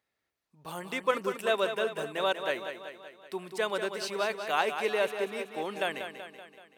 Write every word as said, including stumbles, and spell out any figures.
भांडी पण धुतल्याबद्दल धन्यवाद ताई. तुमच्या मदतीशिवाय काय केले असते मी कोण जाणे.